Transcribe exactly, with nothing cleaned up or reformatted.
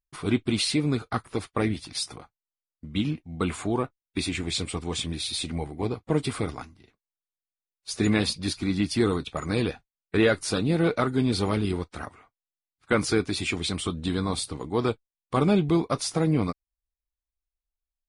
репрессивных актов правительства Биль Бальфура тысяча восемьсот восемьдесят седьмого года против Ирландии. Стремясь дискредитировать Парнеля, реакционеры организовали его травлю. В конце тысяча восемьсот девяностого года Парнель был отстранен